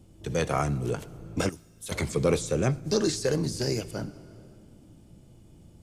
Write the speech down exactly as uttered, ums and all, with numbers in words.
تبعد عنه ده. ماله؟ ساكن في دار السلام؟ دار السلام ازاي يا فندم؟